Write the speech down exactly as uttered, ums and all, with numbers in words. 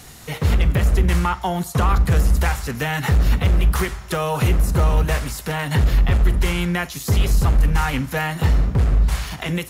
Investing in my own stock, cause it's faster than any crypto hits go, let me spend everything that you see is something I invent. And it's